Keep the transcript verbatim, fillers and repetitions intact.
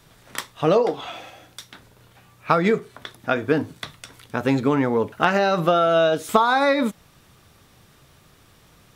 Hello. How are you? How have you been? How are things going in your world? I have uh, five